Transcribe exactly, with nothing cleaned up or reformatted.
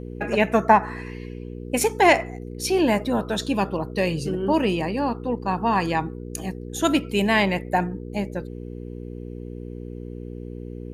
Ja, tota, ja sitten me silleen, että joo, että olisi kiva tulla töihin sinne mm. Poriin ja joo, tulkaa vaan. Ja, ja sovittiin näin, että, että